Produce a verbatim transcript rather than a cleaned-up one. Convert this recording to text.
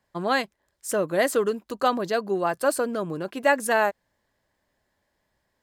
आंवंय, सगळें सोडून तुका म्हज्या गुवाचोसो नमुनो कित्याक जाय?